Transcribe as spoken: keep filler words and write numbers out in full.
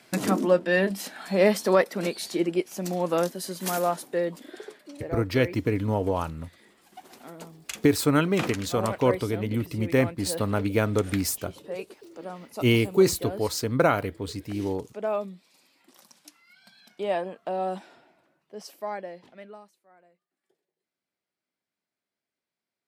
A couple of birds. He has to wait till next year to get some more though. This is my last bird. Progetti per il nuovo anno. Personalmente mi sono accorto che negli ultimi tempi sto navigando a vista e questo può sembrare positivo. Yeah, uh, this Friday, I mean last Friday.